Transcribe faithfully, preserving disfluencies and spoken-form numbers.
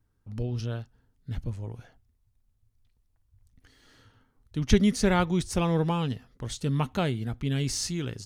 bouře nepovoluje. Ty učedníci reagují zcela normálně. Prostě makají, napínají síly,